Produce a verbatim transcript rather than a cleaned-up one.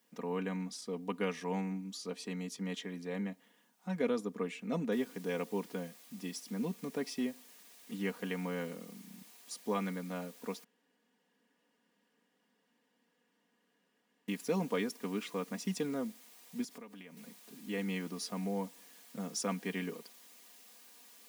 троллем, с багажом, со всеми этими очередями, а гораздо проще. Нам доехать до аэропорта десять минут на такси. Ехали мы с планами на просто... И в целом поездка вышла относительно беспроблемной. Я имею в виду само, сам перелет.